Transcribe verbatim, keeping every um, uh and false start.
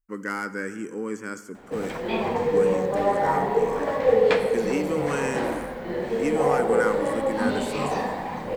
of a guy that he always has to put what he's doing out there. Because even when, even like when I was looking at the season,